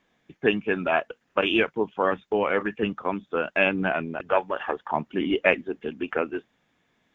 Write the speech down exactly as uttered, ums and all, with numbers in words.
thinking that by April first, oh, everything comes to an end and the government has completely exited because it's